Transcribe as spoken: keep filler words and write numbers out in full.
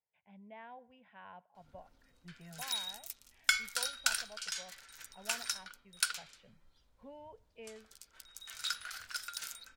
And now we have a book. We do. But before we talk about the book, I want to ask you this question. Who is